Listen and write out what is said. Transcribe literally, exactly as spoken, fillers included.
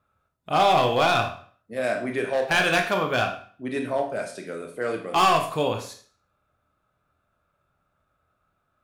Oh, wow. Yeah, we did Hall Pass. How did that come about? We did Hall Pass together, the Fairley Brothers. Oh, of course.